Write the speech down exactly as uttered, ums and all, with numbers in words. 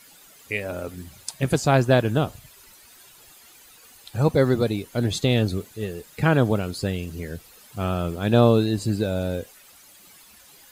um, emphasize that enough. I hope everybody understands what, uh, kind of what I'm saying here. Um, I know this is a